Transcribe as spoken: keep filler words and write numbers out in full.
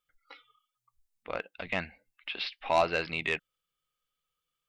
But again, just pause as needed.